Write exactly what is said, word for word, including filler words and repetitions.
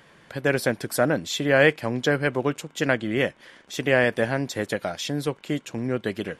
페데르센 특사는 시리아의 경제 회복을 촉진하기 위해 시리아에 대한 제재가 신속히 종료되기를